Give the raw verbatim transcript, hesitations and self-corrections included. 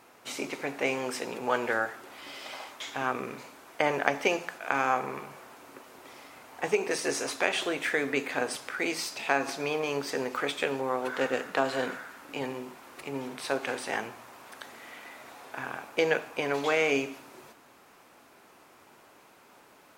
You see different things and you wonder. Um, and I think um, I think this is especially true because priest has meanings in the Christian world that it doesn't in in Soto Zen. Uh, in a, in a way,